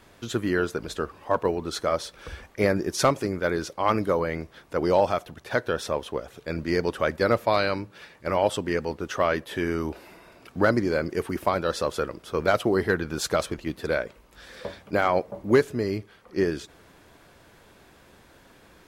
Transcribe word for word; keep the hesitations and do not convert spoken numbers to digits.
of years that Mister Harper will discuss, and it's something that is ongoing that we all have to protect ourselves with and be able to identify them and also be able to try to remedy them if we find ourselves in them. So that's what we're here to discuss with you today. Now, with me is